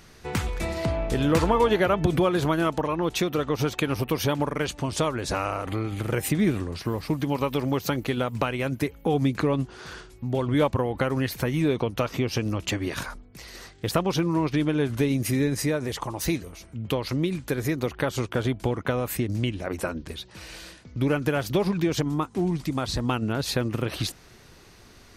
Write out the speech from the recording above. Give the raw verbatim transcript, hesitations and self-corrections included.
Los magos llegarán puntuales mañana por la noche. Otra cosa es que nosotros seamos responsables al recibirlos. Los últimos datos muestran que la variante Omicron volvió a provocar un estallido de contagios en Nochevieja. Estamos en unos niveles de incidencia desconocidos, dos mil trescientos casos casi por cada cien mil habitantes. Durante las dos últimas, sema- últimas semanas se han registrado